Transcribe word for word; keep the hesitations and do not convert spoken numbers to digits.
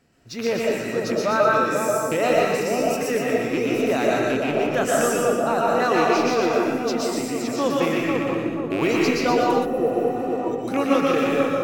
De motivadas, pedem se inscrever e enviar a documentação até o dia vinte e seis de novembro. O edital, o cronograma.